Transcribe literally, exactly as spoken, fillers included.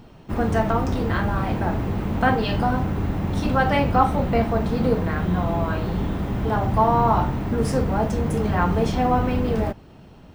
คนจะต้องกินอะไรแบบตอนนี้ก็คิดว่าตัวเองก็คงเป็นคนที่ดื่มน้ำน้อยแล้วก็รู้สึกว่าจริงๆแล้วไม่ใช่ว่าไม่มีเวลา